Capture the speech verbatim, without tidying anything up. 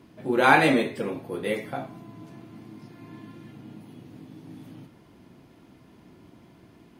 पुराने मित्रों को देखा,